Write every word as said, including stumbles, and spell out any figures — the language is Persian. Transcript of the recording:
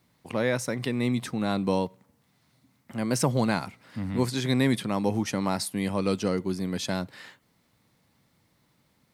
شغلایی هستن که نمیتونن با مثل هنر گفتش که نمیتونن با هوش مصنوعی حالا جایگزین بشن.